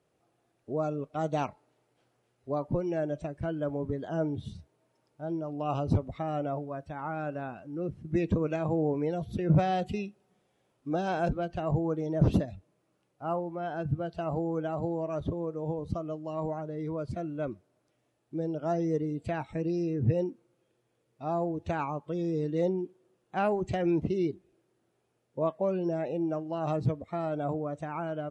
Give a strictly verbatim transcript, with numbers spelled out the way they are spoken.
والقدر. وكنا نتكلم بالأمس أن الله سبحانه وتعالى نثبت له من الصفات ما أثبته لنفسه أو ما أثبته له رسوله صلى الله عليه وسلم من غير تحريف أو تعطيل أو تمثيل. وقلنا إن الله سبحانه وتعالى